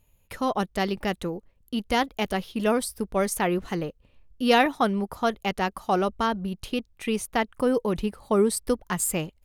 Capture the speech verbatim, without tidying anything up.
মুখ্য অট্টালিকাটো ইটাত এটা শিলৰ স্তূপৰ চাৰিওফালে, ইয়াৰ সন্মুখত এটা খলপা বীথিত ত্ৰিছটাতকৈও অধিক সৰু স্তূপ আছে।